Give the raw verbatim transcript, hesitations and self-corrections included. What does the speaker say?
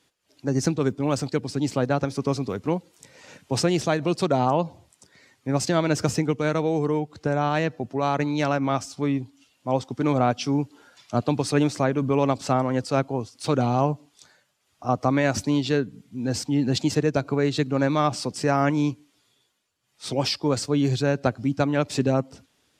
Teď jsem to vypnul, já jsem chtěl poslední slide, tam z toho jsem to vypnul. Poslední slide byl co dál. My vlastně máme dneska singleplayerovou hru, která je populární, ale má svoji malou skupinu hráčů. A na tom posledním slajdu bylo napsáno něco jako co dál. A tam je jasný, že dnešní, dnešní svět je takovej, že kdo nemá sociální složku ve své hře, tak by tam měl přidat.